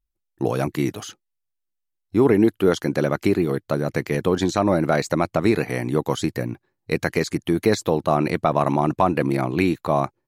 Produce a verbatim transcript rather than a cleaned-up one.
Luojan kiitos. Juuri nyt työskentelevä kirjoittaja tekee toisin sanoen väistämättä virheen joko siten, että keskittyy kestoltaan epävarmaan pandemiaan liikaa